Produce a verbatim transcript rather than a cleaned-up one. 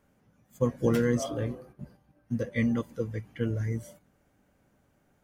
For polarized light, the end of the vector lies